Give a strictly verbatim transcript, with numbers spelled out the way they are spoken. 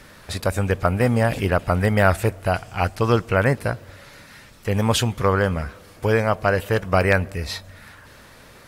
situación de pandemia y la pandemia afecta a todo el planeta, tenemos un problema. Pueden aparecer variantes.